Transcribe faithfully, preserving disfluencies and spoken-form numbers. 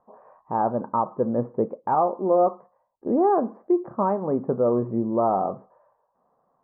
Have an optimistic outlook. Yeah, speak kindly to those you love.